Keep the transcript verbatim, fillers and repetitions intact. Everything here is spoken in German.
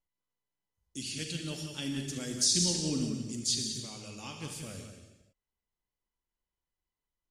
Ich hätte noch eine Drei-Zimmer-Wohnung in zentraler Lage frei.